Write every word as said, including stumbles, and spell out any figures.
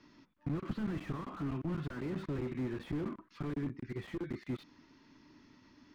No obstant això, en algunes àrees la hibridació fa la identificació difícil.